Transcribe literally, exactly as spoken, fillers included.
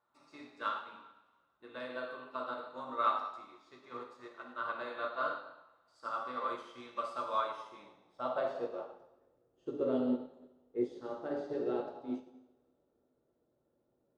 ঠিক জানি যে লাইলাতুল কদর কোন রাতটি, সেটি হচ্ছে আন্নাহা লাইলাতুল সাবিআ ওয়া ইশরিন বা সাবআ ওয়া ইশরিন, সাতাইশ রাত। সুতরাং এই সাতাইশ রাতটি